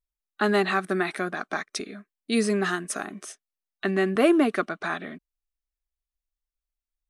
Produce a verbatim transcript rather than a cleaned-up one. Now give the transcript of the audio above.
and then have them echo that back to you using the hand signs. And then they make up a pattern.